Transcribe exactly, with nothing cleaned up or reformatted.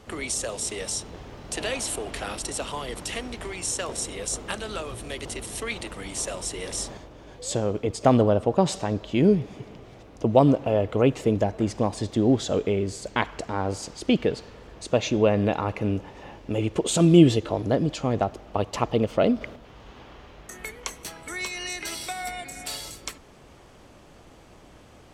degrees Celsius. Today's forecast is a high of ten degrees Celsius and a low of negative three degrees Celsius. So it's done the weather forecast, thank you. The one uh, great thing that these glasses do also is act as speakers, especially when I can maybe put some music on. Let me try that by tapping a frame.